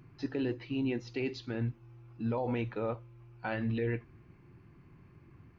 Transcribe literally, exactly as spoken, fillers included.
Typical Athenian statesman, lawmaker, and lyric.